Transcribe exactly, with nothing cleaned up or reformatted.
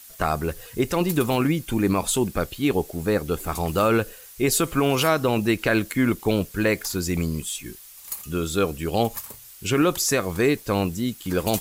table, étendit devant lui tous les morceaux de papier recouverts de farandole et se plongea dans des calculs complexes et minutieux. Deux heures durant, je l'observais tandis qu'il